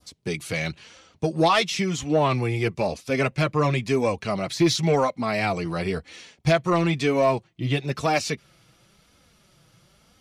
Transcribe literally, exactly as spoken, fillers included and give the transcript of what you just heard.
It's a big fan. But why choose one when you get both? They got a pepperoni duo coming up. See, this is more up my alley right here. Pepperoni duo. You're getting the classic